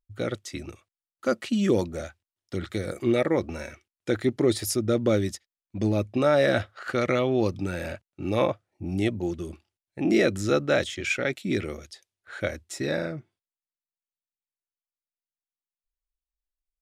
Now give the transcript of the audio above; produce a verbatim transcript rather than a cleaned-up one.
картину. Как йога, только народная. Так и просится добавить блатная, хороводная, но не буду. Нет задачи шокировать. Хотя...